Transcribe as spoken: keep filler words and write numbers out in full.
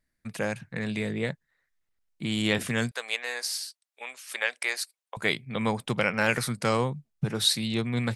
encontrar en el día a día. Y al final también es un final que es, ok, no me gustó para nada el resultado, pero sí yo me